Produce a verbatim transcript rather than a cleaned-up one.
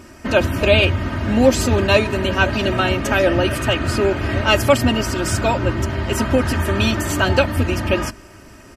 Under threat, more so now than they have been in my entire lifetime. So, as First Minister of Scotland, it's important for me to stand up for these principles.